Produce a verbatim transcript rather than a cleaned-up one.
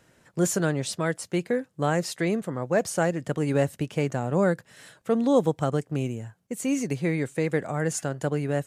Listen on your smart speaker, live stream from our website at W F P K dot org from Louisville Public Media. It's easy to hear your favorite artist on W F